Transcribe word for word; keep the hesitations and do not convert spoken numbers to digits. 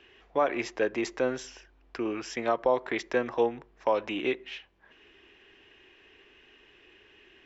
what is the distance to Singapore Christian Home for The Aged?